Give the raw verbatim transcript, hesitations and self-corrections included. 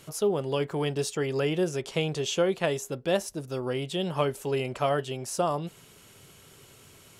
Council and local industry leaders are keen to showcase the best of the region, hopefully encouraging some